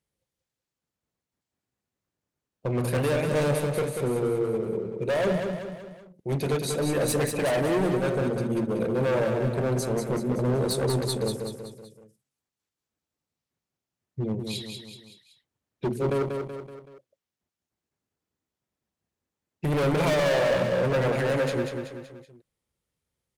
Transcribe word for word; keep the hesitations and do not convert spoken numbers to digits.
طب ما تخليها كده أفكر في في لاعب، وأنت تقعد تسألني أسئلة كتير عليه لغاية ما تجيبه، لأن أنا ممكن أنسى مثلا أنا سؤال وأنت سؤال. ماشي. تليفون. تيجي نعملها، أقول لك على حاجة أنا عشان